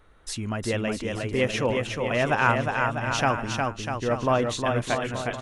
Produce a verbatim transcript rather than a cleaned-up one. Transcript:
You, my dear lady, be assured, I ever am, and shall be, your obliged and affectionate